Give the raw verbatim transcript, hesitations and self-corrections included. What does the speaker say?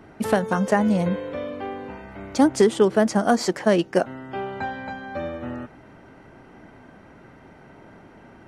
粉防粘黏，将紫薯分成二十克一个。